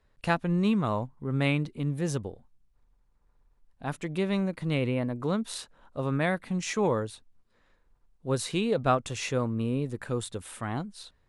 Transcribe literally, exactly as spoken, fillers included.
Captain Nemo remained invisible. After giving the Canadian a glimpse of American shores, was he about to show me the coast of France?